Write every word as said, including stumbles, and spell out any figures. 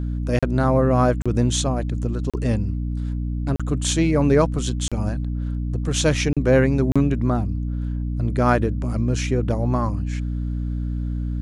They had now arrived within sight of the little inn, and could see on the opposite side the procession bearing the wounded man, and guided by Monsieur d'Arminges.